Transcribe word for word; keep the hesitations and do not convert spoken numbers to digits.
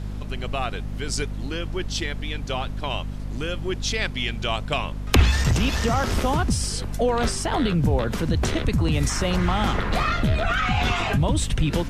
Something about it. Visit live with champion dot com. live with champion dot com. Deep dark thoughts or a sounding board for the typically insane mom? Most people